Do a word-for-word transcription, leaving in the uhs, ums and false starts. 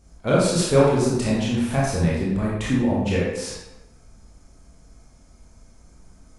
Ursus felt his attention fascinated by two objects.